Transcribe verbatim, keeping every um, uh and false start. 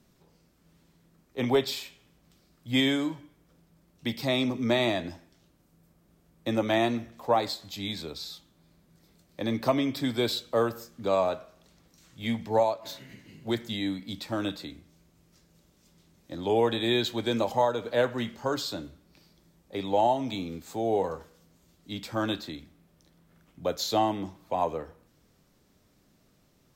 in which you became man in the man Christ Jesus. And in coming to this earth, God, you brought with you eternity. And Lord, it is within the heart of every person a longing for eternity. But some, Father,